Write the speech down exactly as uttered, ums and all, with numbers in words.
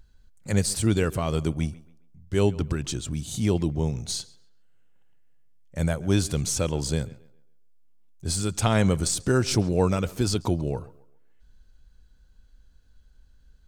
And it's through there, Father, that we build the bridges, we heal the wounds, and that wisdom settles in. This is a time of a spiritual war, not a physical war.